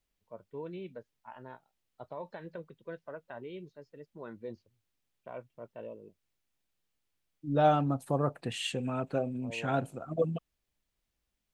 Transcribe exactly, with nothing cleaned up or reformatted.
كرتوني بس انا اتوقع ان انت ممكن تكون اتفرجت عليه، مسلسل اسمه انفينسيبل. مش عارف اتفرجت عليه ولا لا. لا ما اتفرجتش، ما ت- مش هو عارف اول مرة.